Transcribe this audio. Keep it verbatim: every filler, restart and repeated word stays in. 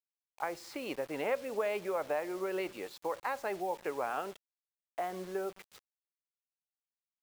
I see that in every way you are very religious. For as I walked around and looked